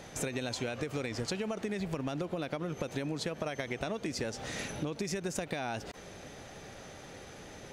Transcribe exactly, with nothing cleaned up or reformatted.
Estrella en la ciudad de Florencia. Soy yo Martínez informando con la Cámara de Patria Murcia para Caquetá Noticias. Noticias destacadas.